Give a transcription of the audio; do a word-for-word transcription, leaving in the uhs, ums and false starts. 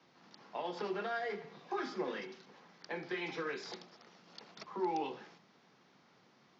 Also that I, personally, am dangerous, cruel,